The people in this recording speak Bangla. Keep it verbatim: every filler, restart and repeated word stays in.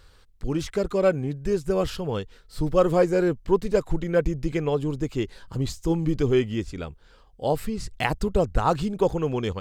পরিষ্কার করার নির্দেশ দেওয়ার সময় সুপারভাইজারের প্রতিটা খুঁটিনাটির দিকে নজর দেখে আমি স্তম্ভিত হয়ে গিয়েছিলাম। অফিস এতটা দাগহীন কখনো মনে হয়নি!